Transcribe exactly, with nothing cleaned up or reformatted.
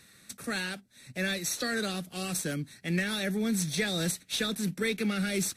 crap, and I started off awesome, and now everyone's jealous. Shelton's breaking my heist.